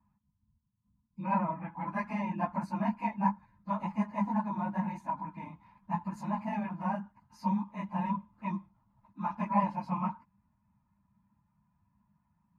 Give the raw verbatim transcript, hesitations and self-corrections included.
Claro, recuerda que las personas que, la, no, es que esto es lo que más da risa, porque las personas que de verdad son, están en, en más precarias, o sea, son más